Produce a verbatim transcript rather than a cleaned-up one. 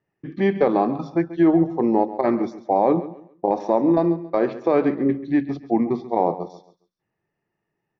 Mitglied der Landesregierung von Nordrhein-Westfalen war Samland gleichzeitig Mitglied des Bundesrates.